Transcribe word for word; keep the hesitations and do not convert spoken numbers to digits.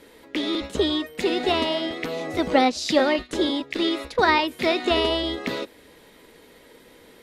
Teeth today, so brush your teeth at least twice a day.